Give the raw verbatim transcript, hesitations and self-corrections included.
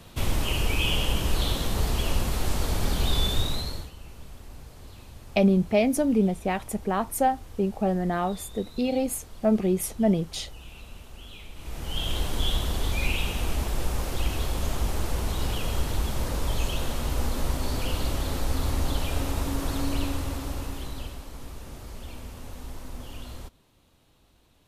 En in pensum d'ina siarza plazza vegn quel menaus dad Iris Lombris Manetsch.